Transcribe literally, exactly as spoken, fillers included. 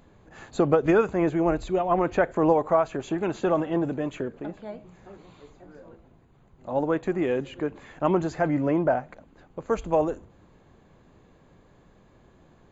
So, but the other thing is we want to, I want to check for lower cross here. So you're going to sit on the end of the bench here, please. Okay. All the way to the edge. Good. And I'm going to just have you lean back. But first of all,